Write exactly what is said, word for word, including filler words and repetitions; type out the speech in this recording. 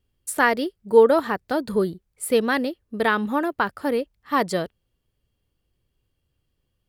ସାରି ଗୋଡ଼ ହାତ ଧୋଇ, ସେମାନେ ବ୍ରାହ୍ମଣ ପାଖରେ ହାଜର୍ ।